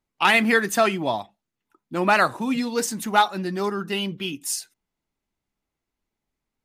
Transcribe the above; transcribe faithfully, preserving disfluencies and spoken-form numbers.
I am here to tell you all, no matter who you listen to out in the Notre Dame beats,